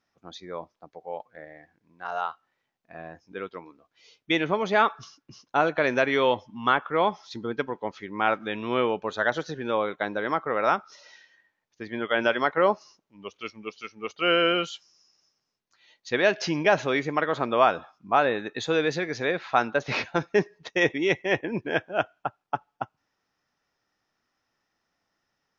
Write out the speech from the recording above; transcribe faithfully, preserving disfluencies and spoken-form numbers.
pues no ha sido tampoco eh, nada eh, del otro mundo. Bien, nos vamos ya al calendario macro, simplemente por confirmar de nuevo, por si acaso estáis viendo el calendario macro, ¿verdad? ¿Estáis viendo el calendario macro? uno, dos, tres, uno, dos, tres, uno, dos, tres. Se ve al chingazo, dice Marcos Sandoval. Vale, eso debe ser que se ve fantásticamente bien.